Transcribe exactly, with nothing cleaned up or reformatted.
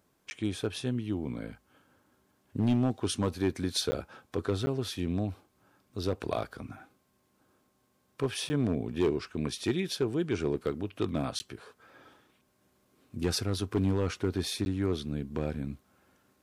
и совсем юная. Не мог усмотреть лица, показалось ему заплакано. По всему девушка-мастерица выбежала как будто наспех. Я сразу поняла, что это серьезный барин,